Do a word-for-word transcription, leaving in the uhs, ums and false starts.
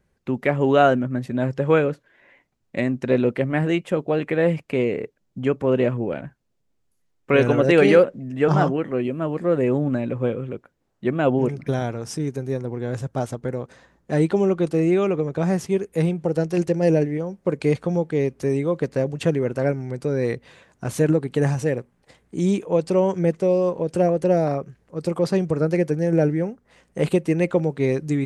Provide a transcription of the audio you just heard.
tú que has jugado y me has mencionado estos juegos, entre lo que me has dicho, ¿cuál crees que yo podría jugar? Porque Mira, la como te verdad digo, que, yo, yo me ajá, aburro, yo me aburro de una de los juegos, loco. Yo me mm, aburro. claro, sí, te entiendo, porque a veces pasa, pero ahí como lo que te digo, lo que me acabas de decir, es importante el tema del albión, porque es como que te digo que te da mucha libertad al momento de hacer lo que quieras hacer. Y otro método, otra, otra, otra cosa importante que tiene el albión es que tiene como que